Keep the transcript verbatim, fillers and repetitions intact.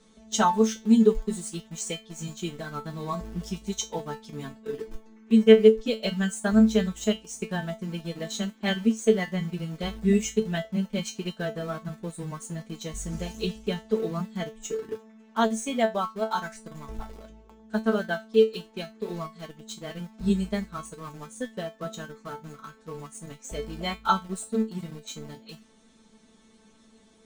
Çavuş min doqquz yüz yetmiş səkkizinci ildə anadan olan Nikitiç Ovakimyan ölüb. Bildirilib ki, Ermənistanın cənub-şərq istiqamətində yerləşən hərbi hissələrdən birində döyüş xidmətinin təşkili qaydalarının pozulması nəticəsində ehtiyatda olan hərbiçi ölüb. Hadisə ilə bağlı araşdırma aparılır. Xatırladaq ki, ehtiyatda olan hərbiçilərin yenidən hazırlanması və bacarıqlarının artırılması məqsədi ilə avqustun iyirmi üçündən